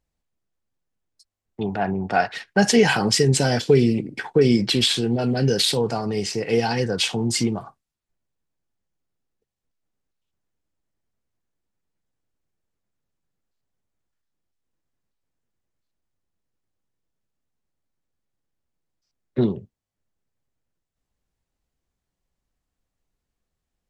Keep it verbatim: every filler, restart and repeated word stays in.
明白明白。那这一行现在会会就是慢慢的受到那些 A I 的冲击吗？嗯